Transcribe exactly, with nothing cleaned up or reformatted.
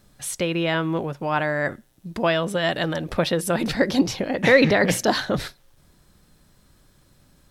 stadium with water, boils it, and then pushes Zoidberg into it. Very dark stuff.